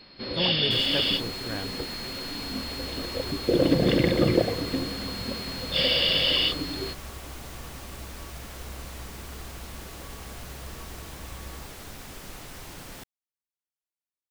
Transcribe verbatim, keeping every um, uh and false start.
Someone made a step towards Graham.